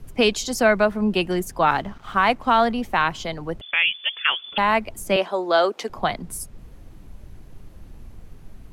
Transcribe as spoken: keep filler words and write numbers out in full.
Paige DeSorbo from Giggly Squad. High quality fashion with bag. Say hello to Quince.